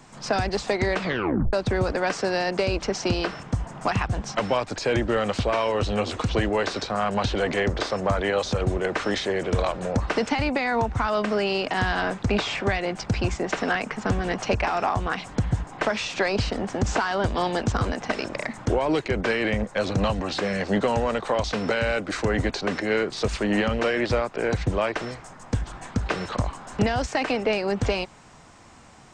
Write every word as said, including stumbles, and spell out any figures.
So I just figured go through with the rest of the day to see what happens. I bought the teddy bear and the flowers, and it was a complete waste of time. I should have gave it to somebody else that would have appreciated it a lot more. The teddy bear will probably uh, be shredded to pieces tonight because I'm going to take out all my frustrations and silent moments on the teddy bear. Well, I look at dating as a numbers game. You're going to run across some bad before you get to the good. So for you young ladies out there, if you like me, give me a call. No second date with Dame.